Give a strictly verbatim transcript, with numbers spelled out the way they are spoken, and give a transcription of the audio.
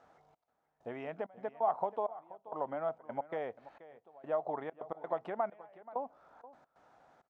Evidentemente no bajó todavía, por lo menos esperemos que esto vaya ocurriendo, pero de cualquier manera